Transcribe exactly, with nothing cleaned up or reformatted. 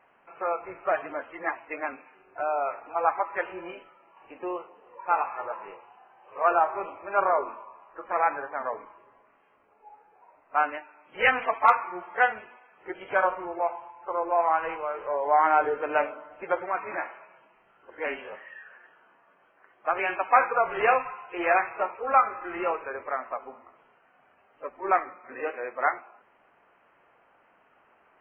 Tiba di Madinah dengan uh, melafazkan ini, itu salah kata beliau. Walaupun minar rawi, kesalahan dari sang rawi. Paham ya? Yang tepat bukan ketika Rasulullah Shallallahu Alaihi Wasallam tiba ke Madinah, ketika itu. Tapi yang tepat kata beliau ialah sepulang beliau dari perang Tabuk. Sepulang beliau dari perang